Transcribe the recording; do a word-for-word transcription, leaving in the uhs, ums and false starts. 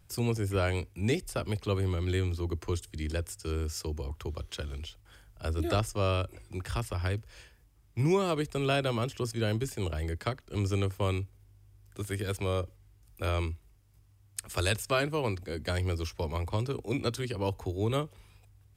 Dazu muss ich sagen, nichts hat mich, glaube ich, in meinem Leben so gepusht wie die letzte Sober-Oktober-Challenge. Also ja. Das war ein krasser Hype. Nur habe ich dann leider im Anschluss wieder ein bisschen reingekackt, im Sinne von, dass ich erstmal ähm, verletzt war einfach und gar nicht mehr so Sport machen konnte. Und natürlich aber auch Corona.